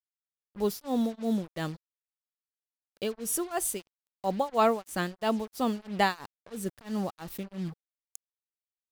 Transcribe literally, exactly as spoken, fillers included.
bosom mu mu dam. Ewusi wase ọbọ war wasan da bosom no da a ozika no wɔ afe no mu.